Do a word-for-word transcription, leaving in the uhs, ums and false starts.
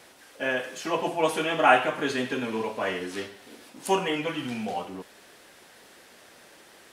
eh, sulla popolazione ebraica presente nel loro paese, fornendogli di un modulo.